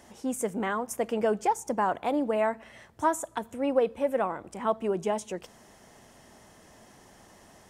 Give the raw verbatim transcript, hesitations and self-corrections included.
adhesive mounts that can go just about anywhere, plus a three-way pivot arm to help you adjust your